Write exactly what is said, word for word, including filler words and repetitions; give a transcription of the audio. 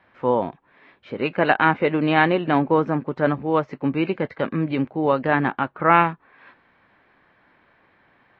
four. Shirika la Afya Duniani linaongoza mkutano huo wa siku mbili katika mji mkuu wa Ghana, Accra,